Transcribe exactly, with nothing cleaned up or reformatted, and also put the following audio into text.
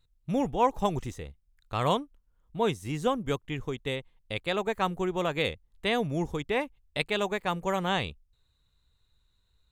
মোৰ বৰ খং উঠিছে কাৰণ মই যিজন ব্যক্তিৰ সৈতে একেলগে কাম কৰিব লাগে তেওঁ মোৰ সৈতে একেলগে কাম কৰা নাই।